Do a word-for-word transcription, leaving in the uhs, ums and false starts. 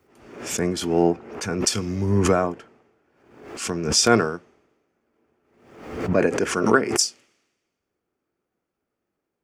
things will tend to move out from the center, but at different rates.